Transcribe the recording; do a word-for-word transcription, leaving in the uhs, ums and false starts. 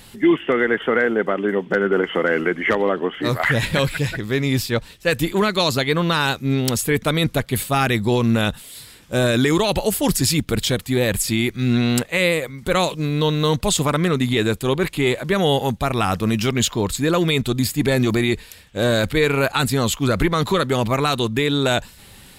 Giusto che le sorelle parlino bene delle sorelle, diciamola così. Ok, ok, benissimo. Senti, una cosa che non ha mh, strettamente a che fare con Uh, l'Europa, o forse sì per certi versi, mh, è, però non, non posso fare a meno di chiedertelo, perché abbiamo parlato nei giorni scorsi dell'aumento di stipendio per, i, uh, per anzi no scusa prima ancora abbiamo parlato del